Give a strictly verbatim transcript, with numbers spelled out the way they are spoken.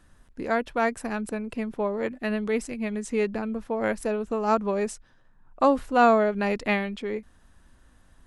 The archwag Samson came forward, and embracing him as he had done before, said with a loud voice, "O flower of knight errantry!"